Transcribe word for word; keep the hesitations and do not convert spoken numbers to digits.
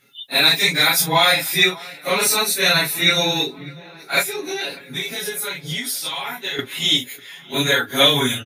And I think that's why I feel, from a Suns fan, I feel, I feel good. Because it's like, you saw their peak when they're going.